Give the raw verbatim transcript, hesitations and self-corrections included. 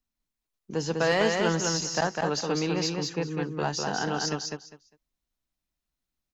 Desapareix la necessitat que les famílies confirmen plaça en el seu